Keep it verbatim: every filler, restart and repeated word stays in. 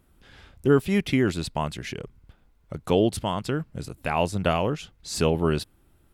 There are a few tiers of sponsorship. A gold sponsor is one thousand dollars, silver is